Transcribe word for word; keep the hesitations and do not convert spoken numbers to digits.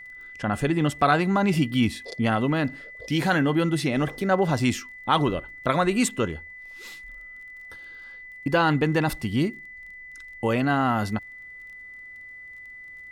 Και αναφέρει την ως παράδειγμα ηθικής, για να δούμε τι είχαν ενώπιον τους οι ένορκοι να αποφασίσουν. Άκου τώρα, πραγματική ιστορία. Ήταν πέντε ναυτικοί, ο ένας